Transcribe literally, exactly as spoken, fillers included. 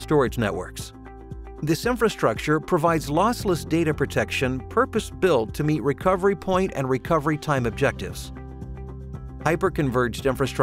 storage networks. This infrastructure provides lossless data protection purpose-built to meet recovery point and recovery time objectives. Hyperconverged infrastructure